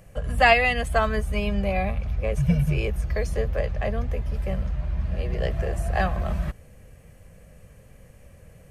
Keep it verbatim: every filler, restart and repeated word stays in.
Zaira and Osama's name there. If you guys can see, it's cursive, but I don't think you can. Maybe like this. I don't know.